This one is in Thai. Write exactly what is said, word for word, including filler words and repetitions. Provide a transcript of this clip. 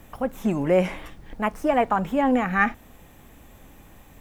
โคตรหิวเลยนัดที่อะไรตอนเที่ยงเนี่ยฮะ